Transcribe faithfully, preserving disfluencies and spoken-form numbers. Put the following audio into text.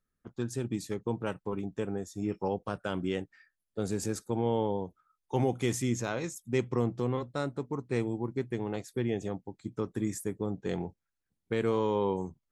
el servicio de comprar por internet y ropa también. Entonces es como, como que sí, ¿sabes? De pronto no tanto por Temu porque tengo una experiencia un poquito triste con Temu, pero,